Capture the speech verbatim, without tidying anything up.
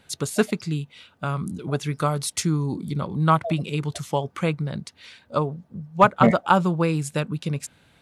specifically um, with regards to, you know, not being able to fall pregnant. Uh, what are the other ways that we can extend